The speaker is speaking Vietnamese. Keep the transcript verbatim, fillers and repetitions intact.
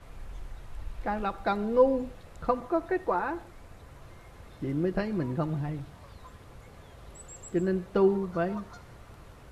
Càng đọc càng ngu, không có kết quả. Chị mới thấy mình không hay. Cho nên tu phải